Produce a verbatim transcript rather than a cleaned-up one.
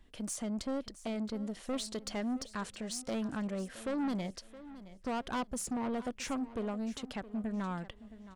consented, and in the first attempt, after staying under a full minute, brought up a small leather trunk belonging to Captain Bernard.